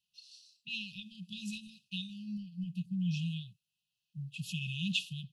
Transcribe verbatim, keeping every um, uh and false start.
É, a Malpaz ela, ela é uma, uma tecnologia diferente, foi